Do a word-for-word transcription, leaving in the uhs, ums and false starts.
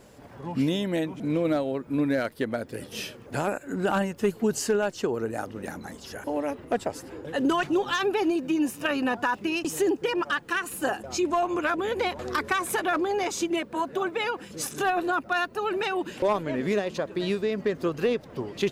Nimeni nu ne-a, nu ne-a chemat aici. Dar anii trecuți la ce oră ne aduneam aici? Ora aceasta. Noi nu am venit din străinătate, suntem acasă și vom rămâne acasă, rămâne și nepotul meu, strănăpătul meu. Oamenii vin aici pe Iuveni pentru dreptul.